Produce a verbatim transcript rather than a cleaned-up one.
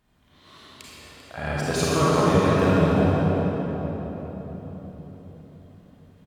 Euh, c'était surtout un courriel de dernier mot.